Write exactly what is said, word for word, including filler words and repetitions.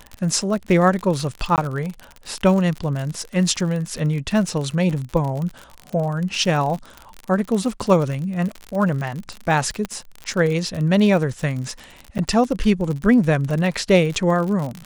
and select the articles of pottery, stone implements, instruments, and utensils made of bone, horn, shell, articles of clothing, and ornament, baskets, trays, and many other things, and tell the people to bring them the next day to our room.